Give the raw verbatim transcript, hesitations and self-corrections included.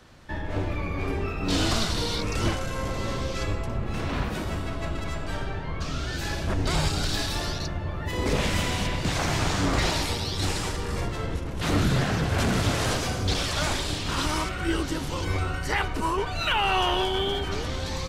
Beautiful temple, no!